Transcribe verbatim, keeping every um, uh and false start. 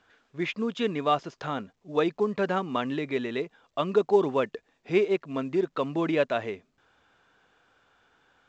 विष्णूचे निवासस्थान वैकुंठधाम मानले गेलेले अंगकोर वट हे एक मंदिर कंबोडियात आहे.